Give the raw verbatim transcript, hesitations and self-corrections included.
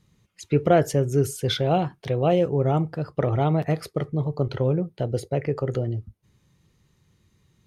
Співпраця з США триває у рамках Програми експортного контролю та безпеки кордонів.